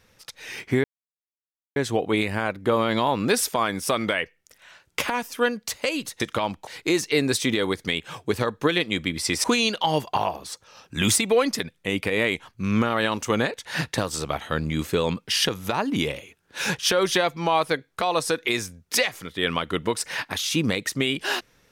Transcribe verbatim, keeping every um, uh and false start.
Here's what we had going on this fine Sunday. Catherine Tate, sitcom, is in the studio with me with her brilliant new B B C Queen of Oz. Lucy Boynton, a k a. Marie Antoinette, tells us about her new film, Chevalier. Show chef Martha Collison is definitely in my good books as she makes me